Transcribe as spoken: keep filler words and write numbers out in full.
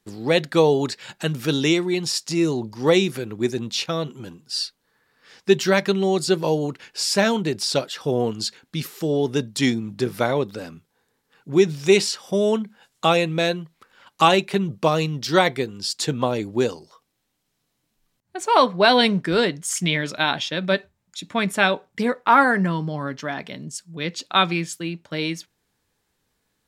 red gold and Valyrian steel graven with enchantments. The dragon lords of old sounded such horns before the doom devoured them. With this horn, Iron Men, I can bind dragons to my will. That's all well and good, sneers Asha, but she points out there are no more dragons, which obviously plays